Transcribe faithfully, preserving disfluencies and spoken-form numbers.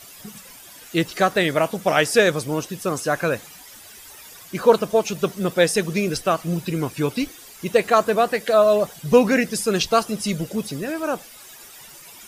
И етиката ми, брато, прави се възможностица навсякъде. И хората почват да, на петдесет години да стават мутри мафиоти и те казват, бате, българите са нещастници и бокуци. Не бе, брат.